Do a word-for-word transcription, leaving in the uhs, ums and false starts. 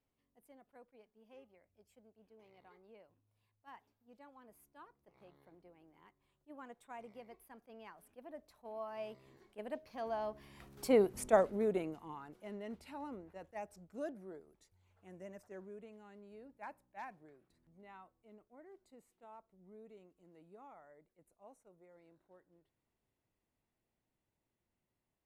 That's inappropriate behavior. It shouldn't be doing it on you. But you don't want to stop the pig from doing that. You want to try to give it something else. Give it a toy, give it a pillow to start rooting on, and then tell them that that's good root. And then if they're rooting on you, that's bad root. Now, in order to stop rooting in the yard, it's also very important